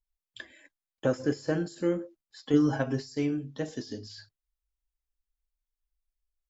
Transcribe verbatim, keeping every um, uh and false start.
Does the sensor still have the same deficits?